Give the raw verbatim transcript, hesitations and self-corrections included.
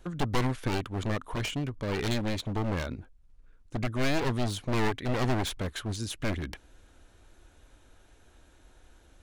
A better fate was not questioned by any reasonable man. The degree of his merit in other respects was disputed.